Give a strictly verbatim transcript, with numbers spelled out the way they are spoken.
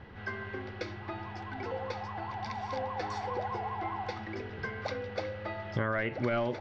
Alright, well,